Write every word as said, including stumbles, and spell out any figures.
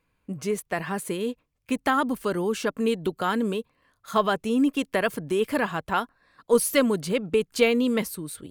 جس طرح سے کتاب فروش اپنی دکان میں خواتین کی طرف دیکھ رہا تھا اس سے مجھے بے چینی محسوس ہوئی۔